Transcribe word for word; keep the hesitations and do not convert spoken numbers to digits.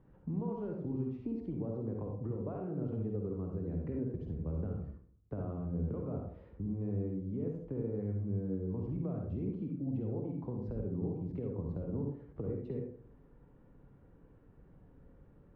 może służyć chińskim władzom jako globalne narzędzie do gromadzenia genetycznych baz danych. Ta droga jest możliwa dzięki udziałowi koncernu, chińskiego koncernu w projekcie